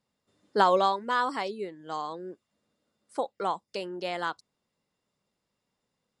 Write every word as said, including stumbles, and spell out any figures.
流浪貓喺元朗福樂徑嘅垃圾